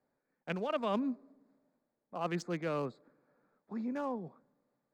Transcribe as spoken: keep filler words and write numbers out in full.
And one of them obviously goes, well, you know,